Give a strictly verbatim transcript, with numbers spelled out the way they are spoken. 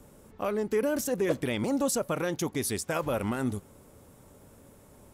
Al enterarse del tremendo zafarrancho que se estaba armando,